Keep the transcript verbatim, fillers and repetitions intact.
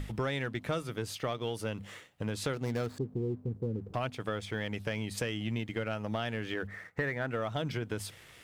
brainer because of his struggles, and, and there's certainly no situation for any controversy or anything. You say you need to go down the minors, you're hitting under one hundred this